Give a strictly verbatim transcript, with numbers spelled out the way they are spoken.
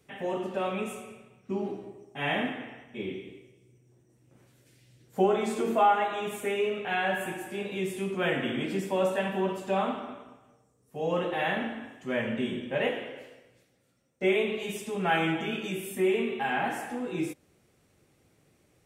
Fourth term is two and eight. four is to five is same as sixteen is to twenty. Which is first and fourth term? four and twenty. Correct? ten is to ninety is same as two is